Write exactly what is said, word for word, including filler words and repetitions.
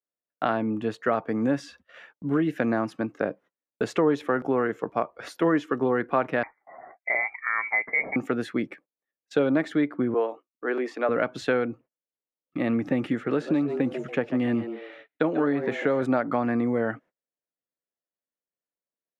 I'm just dropping this brief announcement that the Stories for Glory for po- Stories for Glory podcast for this week. So next week we will release another episode, and we thank you for listening. Thank you for checking in. Don't worry, the show has not gone anywhere.